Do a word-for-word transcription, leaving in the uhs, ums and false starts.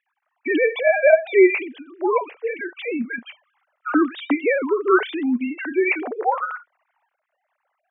In its adaptation to the world of entertainment, troops began reversing the traditional order.